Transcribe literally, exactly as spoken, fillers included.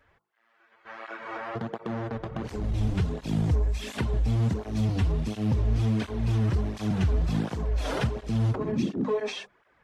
Push, push.